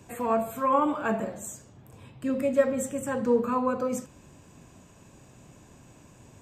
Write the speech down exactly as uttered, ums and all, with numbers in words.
for from others, क्योंकि जब इसके साथ धोखा हुआ तो इस